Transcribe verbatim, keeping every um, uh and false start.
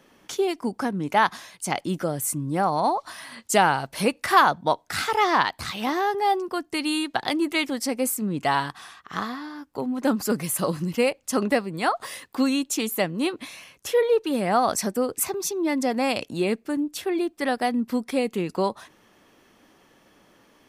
키의 국화입니다. 자, 이것은요. 자, 백화, 뭐 카라, 다양한 꽃들이 많이들 도착했습니다. 아, 꽃무덤 속에서 오늘의 정답은요. 구이칠삼 님, 튤립이에요. 저도 삼십 년 전에 예쁜 튤립 들어간 부케 들고